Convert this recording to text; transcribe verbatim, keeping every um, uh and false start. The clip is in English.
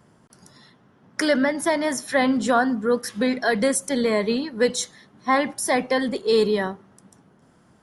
Clemens and his friend John Brooks built a distillery, which helped settle the area.